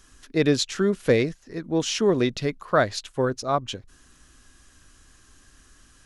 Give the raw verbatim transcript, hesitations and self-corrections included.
If it is true faith, it will surely take Christ for its object.